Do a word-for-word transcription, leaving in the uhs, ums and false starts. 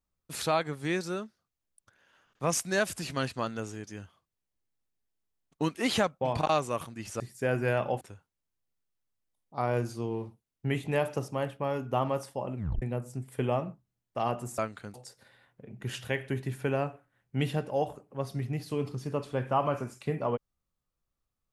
Frage wäre, was nervt dich manchmal an der Serie? Und ich habe ein Boah, paar Sachen, die ich ich sehr, sehr oft. sagte. Also, mich nervt das manchmal, damals vor allem mit den ganzen Fillern. Da hat es Sagen könnte. oft gestreckt durch die Filler. Mich hat auch, was mich nicht so interessiert hat, vielleicht damals als Kind, aber